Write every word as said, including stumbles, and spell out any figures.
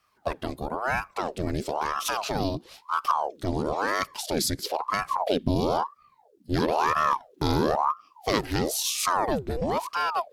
Like, don't go to work, don't do anything essential. Go to work, stay six feet back from people. Yada yada. That has sort of been lifted.